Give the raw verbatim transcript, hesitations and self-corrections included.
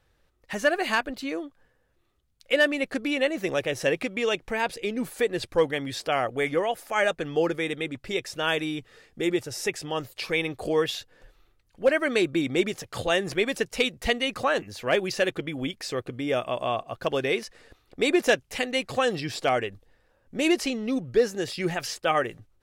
Has that ever happened to you? And I mean, it could be in anything, like I said. It could be like perhaps a new fitness program you start where you're all fired up and motivated, maybe P X ninety, maybe it's a six-month training course, whatever it may be. Maybe it's a cleanse, maybe it's a ten-day cleanse, right? We said it could be weeks or it could be a, a, a couple of days. Maybe it's a ten-day cleanse you started. Maybe it's a new business you have started.